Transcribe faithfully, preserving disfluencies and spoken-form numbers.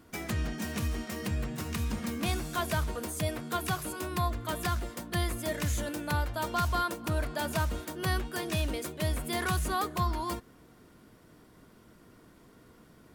Мен қазақпын, сен қазақсың, ол қазақ. Біздер үшін ата бабам көрді азап. Мүмкін емес біздер осы болу